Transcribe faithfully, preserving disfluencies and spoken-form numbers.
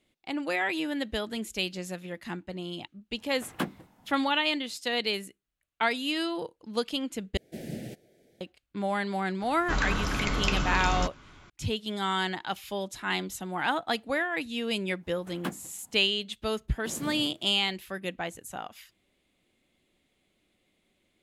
And where are you in the building stages of your company? Because from what I understood is, are you looking to build like more and more and more? Are you thinking about taking on a full-time somewhere else? Like, where are you in your building stage, both personally and for Goodbyes itself?